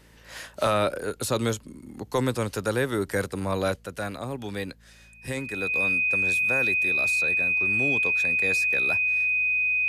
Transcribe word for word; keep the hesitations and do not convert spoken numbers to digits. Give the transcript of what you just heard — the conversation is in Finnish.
Uh, sä oot myös kommentoinut tätä levyä kertomalla, että tämän albumin henkilöt on tämmöisessä välitilassa ikään kuin muutoksen keskellä.